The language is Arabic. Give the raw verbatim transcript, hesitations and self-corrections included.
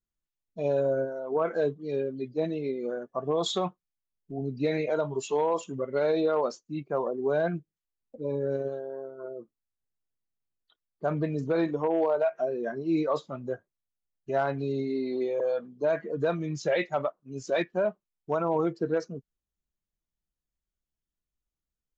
آه ورقة، آه، مدياني آه، كراسة، ومدياني قلم رصاص وبراية واستيكة والوان. آه كان بالنسبة لي اللي هو لا، يعني ايه اصلا ده؟ يعني آه، ده ده من ساعتها بقى، من ساعتها وانا موهبة الرسم.